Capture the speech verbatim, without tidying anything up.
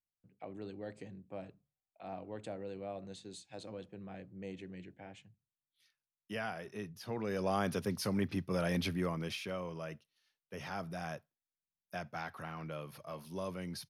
I would really work in, but uh, worked out really well. And this is has always been my major, major passion. Yeah, it totally aligns. I think so many people that I interview on this show, like they have that that background of of loving